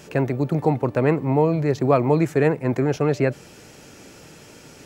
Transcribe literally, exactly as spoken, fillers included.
que han tingut un comportament molt desigual, molt diferent entre unes zones i altres.